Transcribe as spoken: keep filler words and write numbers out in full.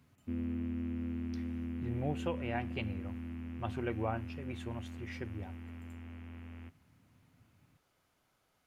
Il muso è anche nero, ma sulle guance vi sono strisce bianche.